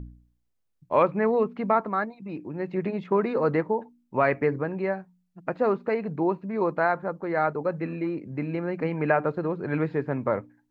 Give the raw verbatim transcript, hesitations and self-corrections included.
और उसने वो उसकी बात मानी भी, उसने चीटिंग छोड़ी और देखो वो आई पी एस बन गया। अच्छा, उसका एक दोस्त भी होता है, आप सबको याद होगा, दिल्ली दिल्ली में कहीं मिला था उसे दोस्त रेलवे स्टेशन पर।